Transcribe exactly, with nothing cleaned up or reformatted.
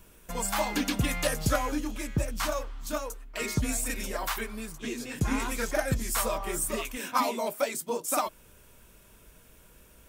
Do you get that joke? Do you get that joke? Joke. H B City off in this bitch. These niggas gotta be sucking dick. All on Facebook talk.